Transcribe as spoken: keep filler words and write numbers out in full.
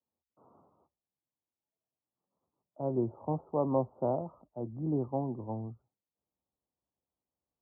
Allée François Mansart à Guilherand-Granges